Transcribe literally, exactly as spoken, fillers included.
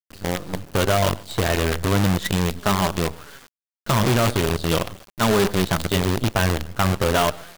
呃得到血癌的人都会那么幸运，刚好有刚好遇到血流之友。那我也可以想见，就是一般人刚得到